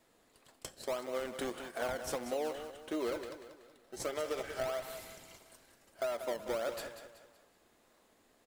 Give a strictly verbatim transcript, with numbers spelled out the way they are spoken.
So I'm going to add some more to it. It's another half, half of that.